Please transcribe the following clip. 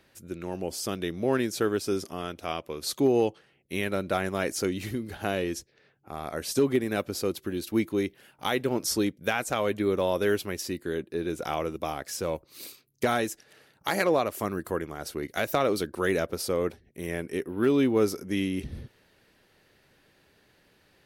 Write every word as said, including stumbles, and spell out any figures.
the normal Sunday morning services on top of school and on Dying Light. So you guys uh, are still getting episodes produced weekly. I don't sleep. That's how I do it all. There's my secret. It is out of the box. So guys, I had a lot of fun recording last week. I thought it was a great episode, and it really was the